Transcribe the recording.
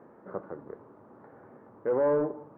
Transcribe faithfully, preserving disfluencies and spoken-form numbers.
থাকবে এবং